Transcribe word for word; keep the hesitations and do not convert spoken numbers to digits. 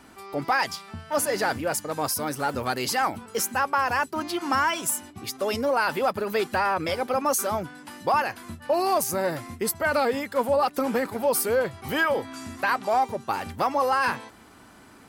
Compadre, você já viu as promoções lá do Varejão? Está barato demais! Estou indo lá, viu? Aproveitar a mega promoção. Bora? Ô Zé, espera aí que eu vou lá também com você, viu? Tá bom, compadre, vamos lá!